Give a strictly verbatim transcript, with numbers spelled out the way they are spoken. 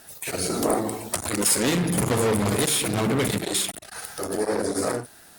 Because the same, because of my issue, now the issue.